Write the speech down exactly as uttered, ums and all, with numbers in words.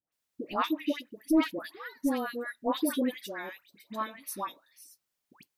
The authorship of this book, however, also described Thomas Wallace.